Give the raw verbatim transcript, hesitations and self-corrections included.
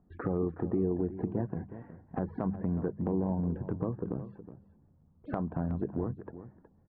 strove to deal with together as something that belonged to both of us. Sometimes it worked,